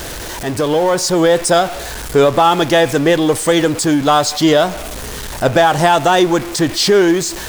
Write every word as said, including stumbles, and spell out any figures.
And Dolores Huerta, who Obama gave the Medal of Freedom to last year, about how they were to choose